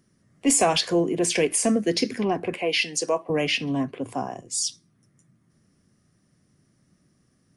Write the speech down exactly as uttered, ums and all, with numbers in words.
This article illustrates some of the typical applications of operational amplifiers.